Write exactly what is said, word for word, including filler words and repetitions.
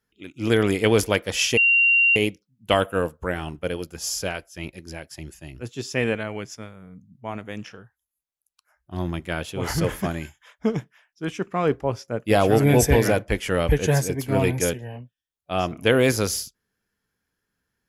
Literally, it was like a shade darker of brown, but it was the exact same, exact same thing. Let's just say that I was uh, Bonaventure. Oh my gosh, it was so funny. So you should probably post that. Yeah, picture. we'll, we'll post that picture up. Picture it's it's really good. Um, so. There is a